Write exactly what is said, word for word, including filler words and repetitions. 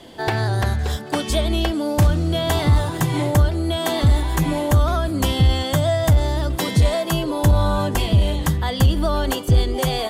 Kujeni muone, muone, muone. Kujeni muone alivonitendea.